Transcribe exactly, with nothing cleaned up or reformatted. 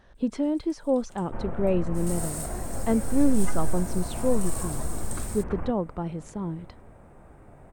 He turned his horse out to graze in the meadow, and threw himself on some straw he found, with the dog by his side.